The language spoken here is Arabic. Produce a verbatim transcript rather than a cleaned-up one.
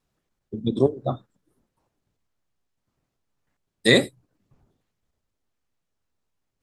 البترول بتاعها. ايه؟